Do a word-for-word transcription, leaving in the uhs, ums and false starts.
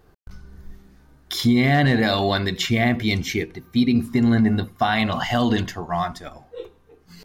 Canada won the championship, defeating Finland in the final, held in Toronto.